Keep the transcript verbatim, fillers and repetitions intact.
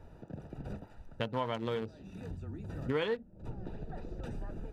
Don't worry about loyals. You ready?